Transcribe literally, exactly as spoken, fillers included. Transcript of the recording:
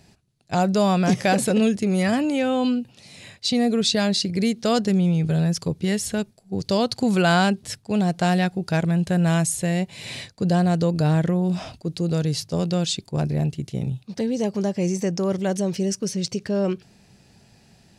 a doua mea casă în ultimii ani. Eu, și Negru și Alb și Gri, tot de Mimi Brănescu, o piesă cu, tot cu Vlad, cu Natalia, cu Carmen Tănase, cu Dana Dogaru, cu Tudor Istodor și cu Adrian Titieni. Te uite acum, dacă ai zis de două ori Vlad Zamfirescu, să știi că